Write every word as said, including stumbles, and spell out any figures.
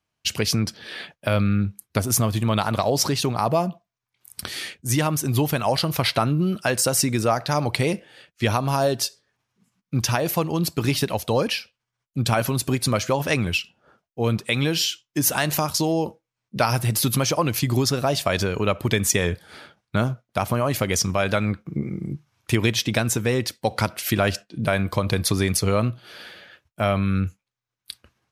Entsprechend, ähm, das ist natürlich immer eine andere Ausrichtung, aber sie haben es insofern auch schon verstanden, als dass sie gesagt haben, okay, wir haben halt, ein Teil von uns berichtet auf Deutsch, ein Teil von uns berichtet zum Beispiel auch auf Englisch. Und Englisch ist einfach so, da hättest du zum Beispiel auch eine viel größere Reichweite oder potenziell. Ne? Darf man ja auch nicht vergessen, weil dann mh, theoretisch die ganze Welt Bock hat, vielleicht deinen Content zu sehen, zu hören. Ähm,